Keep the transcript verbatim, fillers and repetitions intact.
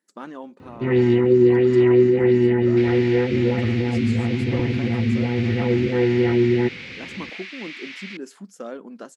Es waren ja auch 'n paar Lass mal gucken und im Titel ist Futsal und das